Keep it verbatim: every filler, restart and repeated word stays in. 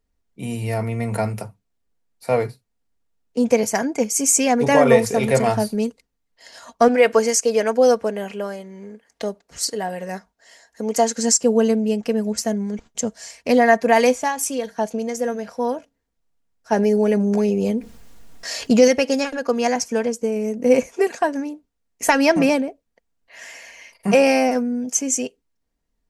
y a mí me encanta, ¿sabes? Interesante, sí, sí, a mí ¿Tú también cuál me es gusta el que mucho el más? jazmín. Hombre, pues es que yo no puedo ponerlo en tops, la verdad. Hay muchas cosas que huelen bien que me gustan mucho. En la naturaleza, sí, el jazmín es de lo mejor. Jazmín huele muy bien. Y yo de pequeña me comía las flores de, de- del jazmín. Sabían bien, ¿eh? Em, sí, sí.